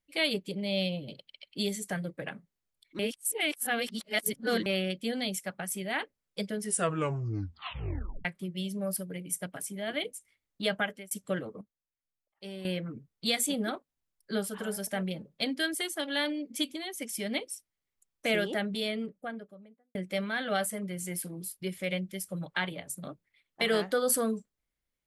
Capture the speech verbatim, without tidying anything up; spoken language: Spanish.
y tiene, y es estandopera. Eh, se sabe que le- tiene una discapacidad, entonces habla mm, activismo sobre discapacidades y aparte es psicólogo. Eh, y así, ¿no? Los otros dos también. Entonces hablan, sí tienen secciones, pero Sí. también cuando comentan el tema lo hacen desde sus diferentes como áreas, ¿no? Pero Ajá. todos son